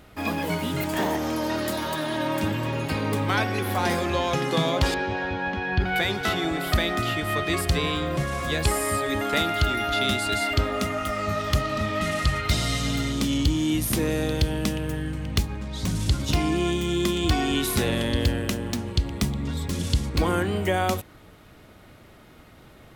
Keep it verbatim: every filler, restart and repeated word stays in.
on the beat pad. We magnify, O Lord God. We thank you, we thank you for this day. Yes, we thank you, Jesus. Jesus, Jesus, wonderful.